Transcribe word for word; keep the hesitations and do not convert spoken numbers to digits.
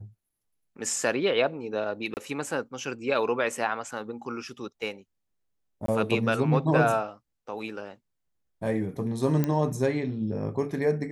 مش سريع يا ابني، ده بيبقى فيه مثلا اتناشر دقيقة او ربع ساعة مثلا بين كل شوط والتاني، اه طب فبيبقى نظام النقط. المدة طويلة يعني. ايوه طب نظام النقط زي ال- كرة اليد